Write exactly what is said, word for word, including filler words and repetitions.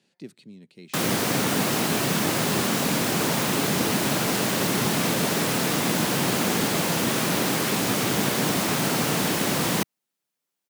effective communication.